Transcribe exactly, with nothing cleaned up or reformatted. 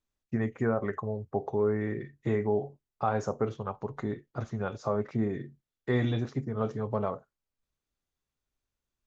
tiene que darle como un poco de ego a esa persona porque al final sabe que él es el que tiene la última palabra.